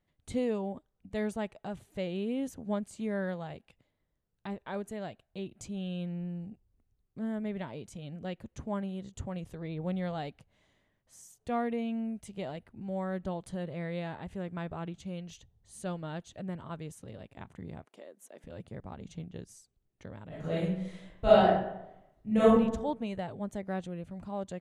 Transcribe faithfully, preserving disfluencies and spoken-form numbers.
Two, there's like a phase once you're like, I, I would say like eighteen, uh, maybe not eighteen, like twenty to twenty-three, when you're like starting to get like more adulthood area. I feel like my body changed so much. And then obviously like after you have kids, I feel like your body changes dramatically. But nobody told me that once I graduated from college, I